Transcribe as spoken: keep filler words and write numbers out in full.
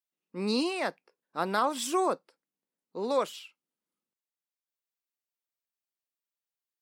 Нет, она лжет. Ложь.